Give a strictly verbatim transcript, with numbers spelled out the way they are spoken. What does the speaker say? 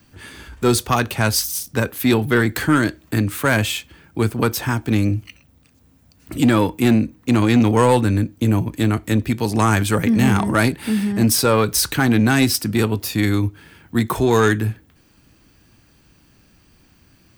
Those podcasts that feel very current and fresh with what's happening, you know, in, you know, in the world and, you know, in, in people's lives right mm-hmm. now. Right. Mm-hmm. And so it's kind of nice to be able to record